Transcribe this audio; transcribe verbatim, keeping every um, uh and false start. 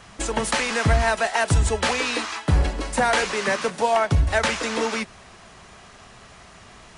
Someone's speed, never have an absence of weed. Tired of being at the bar, everything Louis.